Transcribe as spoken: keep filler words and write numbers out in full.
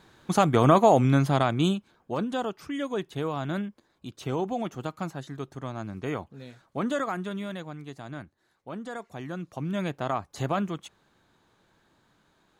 우선 면허가 없는 사람이 원자로 출력을 제어하는 이 제어봉을 조작한 사실도 드러났는데요. 네. 원자력 안전위원회 관계자는 원자력 관련 법령에 따라 재반 조치